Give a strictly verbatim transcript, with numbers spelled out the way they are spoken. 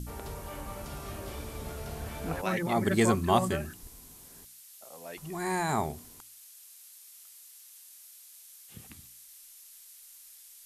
Like, wow, but he has a muffin. I like it. Wow.